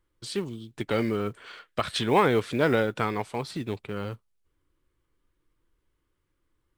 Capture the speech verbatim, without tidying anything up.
Si, vous t'es quand même euh, parti loin et au final, euh, t'as un enfant aussi, donc... euh,